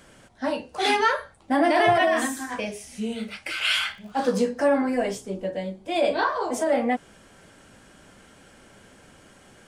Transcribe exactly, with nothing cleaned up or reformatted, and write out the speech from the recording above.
はい、これはななからです。ななから。あとじゅっからも用意していただいて、さらにな